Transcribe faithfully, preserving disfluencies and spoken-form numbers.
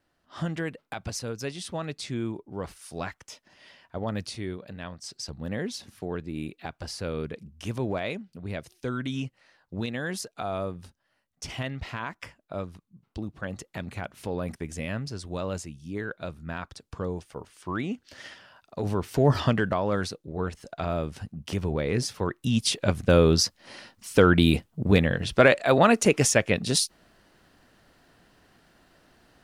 hundred episodes, I just wanted to reflect. I wanted to announce some winners for the episode giveaway. We have thirty winners of ten pack of Blueprint MCAT full-length exams, as well as a year of Mappd Pro for free. Over four hundred dollars worth of giveaways for each of those thirty winners. But I, I want to take a second just